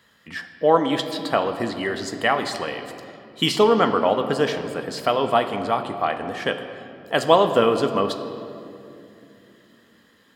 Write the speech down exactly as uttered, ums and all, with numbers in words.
Orm used to tell of his years as a galley slave. He still remembered all the positions that his fellow Vikings occupied in the ship, as well as those of most